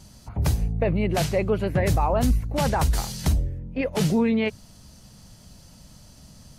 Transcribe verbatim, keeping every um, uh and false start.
Pewnie dlatego, że zajebałem składaka. I ogólnie